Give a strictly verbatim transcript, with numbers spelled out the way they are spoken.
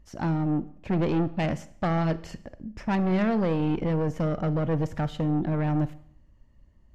um, through the inquest, but primarily there was a, a lot of discussion around the